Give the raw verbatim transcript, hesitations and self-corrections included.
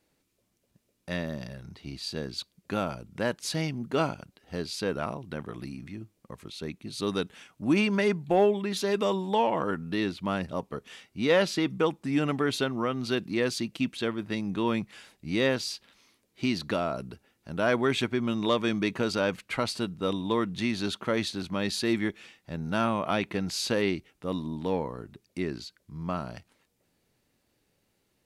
And he says, God, that same God, has said, I'll never leave you or forsake you, so that we may boldly say, the Lord is my helper. Yes, he built the universe and runs it. Yes, he keeps everything going. Yes, he's God. And I worship him and love him because I've trusted the Lord Jesus Christ as my Savior. And now I can say, the Lord is my